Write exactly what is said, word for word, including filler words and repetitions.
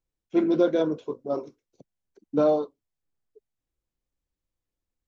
الفيلم ده جامد، خد بالك. لا